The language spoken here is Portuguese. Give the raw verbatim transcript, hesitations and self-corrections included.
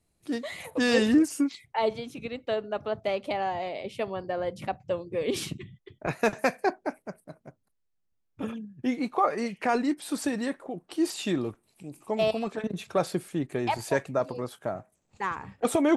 Que, que é isso? A gente gritando na plateia que ela é, chamando ela de Capitão Gancho. E, e, qual- e Calypso seria co- que estilo? Como, É, como que a gente classifica isso, é se é que dá pra porque classificar? dá. Eu sou meio